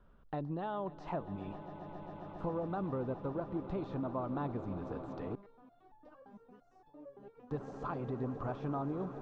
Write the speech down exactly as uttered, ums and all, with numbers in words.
And now tell me, for remember that the reputation of our magazine is at stake. Decided impression on you?